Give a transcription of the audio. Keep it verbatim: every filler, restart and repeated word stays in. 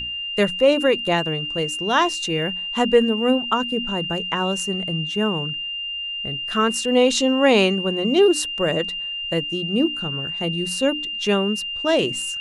Their favorite gathering place last year had been the room occupied by Allison and Joan, and consternation reigned when the news spread that the newcomer had usurped Joan's place.